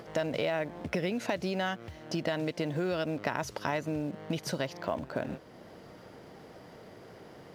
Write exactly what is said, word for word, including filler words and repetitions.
dann eher Geringverdiener, die dann mit den höheren Gaspreisen nicht zurechtkommen können.